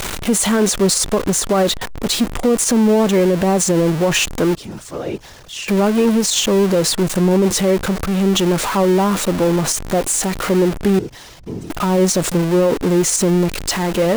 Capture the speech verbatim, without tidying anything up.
His hands were spotless white, but he poured some water in a basin and washed them carefully, shrugging his shoulders with a momentary comprehension of how laughable must that sacrament be in the eyes of the worldly Sim MacTaggart.